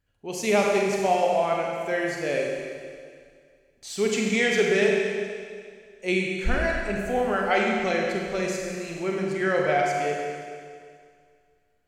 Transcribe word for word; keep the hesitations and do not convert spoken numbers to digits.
We'll see how things fall on Thursday. Switching gears a bit, a current and former I U player took place in the women's Eurobasket.